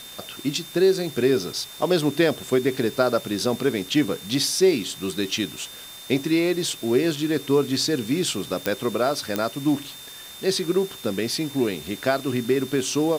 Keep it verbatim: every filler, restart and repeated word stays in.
e de três empresas. Ao mesmo tempo, foi decretada a prisão preventiva de seis dos detidos, entre eles o ex-diretor de serviços da Petrobras, Renato Duque. Nesse grupo também se incluem Ricardo Ribeiro Pessoa